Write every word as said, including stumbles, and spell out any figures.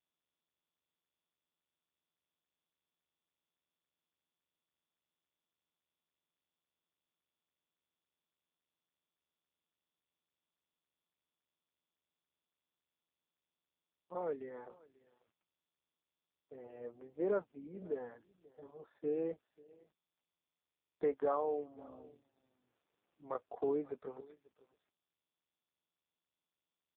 Olha, é, viver a vida é você pegar uma, uma coisa para você